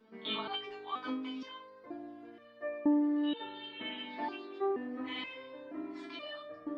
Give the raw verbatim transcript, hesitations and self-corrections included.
言わなくても分かってるじゃん。ねえ、好きだよ。